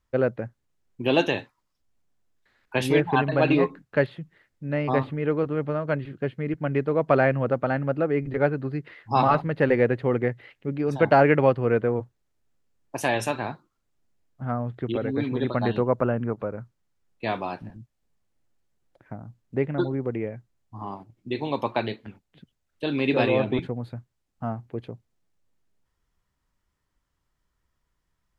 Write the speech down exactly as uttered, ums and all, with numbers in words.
गलत है। गलत है। कश्मीर ये में फिल्म बनी आतंकवादी है हो। कश नहीं, हाँ कश्मीरियों को तुम्हें पता हो, कश- कश्मीरी पंडितों का पलायन हुआ था। पलायन मतलब एक जगह से दूसरी हाँ हाँ। मास में चले गए थे छोड़ के, क्योंकि उन अच्छा। पर टारगेट बहुत हो रहे थे वो। अच्छा ऐसा था। हाँ, उसके ये ऊपर है, मूवी मुझे कश्मीरी पता नहीं पंडितों का थी। पलायन के ऊपर है। क्या बात है। हम्म, हाँ, देखना, तो मूवी बढ़िया है। हाँ देखूंगा, पक्का देखूंगा। चल मेरी चलो बारी है और अभी। पूछो मुझसे। हाँ, पूछो।